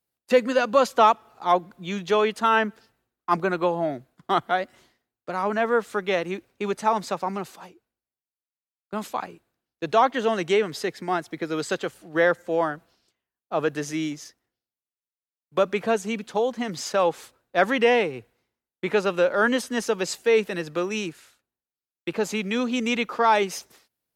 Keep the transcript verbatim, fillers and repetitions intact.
Take me to that bus stop. I'll you enjoy your time. I'm going to go home. All right? But I'll never forget. He, he would tell himself, I'm going to fight. I'm going to fight. The doctors only gave him six months because it was such a rare form of a disease. But because he told himself every day, because of the earnestness of his faith and his belief, because he knew he needed Christ,